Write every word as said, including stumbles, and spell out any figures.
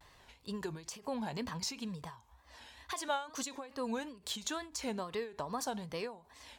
임금을 제공하는 방식입니다. 하지만 구직 활동은 기존 채널을 넘어서는데요.